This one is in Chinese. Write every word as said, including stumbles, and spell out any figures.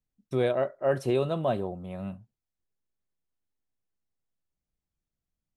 对，而而且又那么有名。